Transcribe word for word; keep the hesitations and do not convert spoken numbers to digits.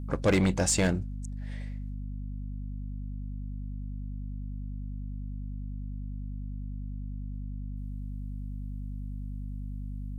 por, por imitación.